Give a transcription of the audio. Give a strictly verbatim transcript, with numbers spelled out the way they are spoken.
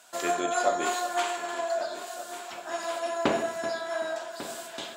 ter dor de cabeça.